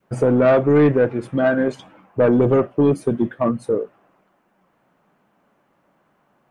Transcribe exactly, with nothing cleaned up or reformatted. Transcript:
has a library that is managed by Liverpool City Council.